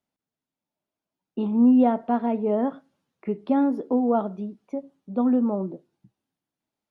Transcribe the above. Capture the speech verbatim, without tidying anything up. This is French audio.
Il n'y a par ailleurs que quinze howardites dans le monde.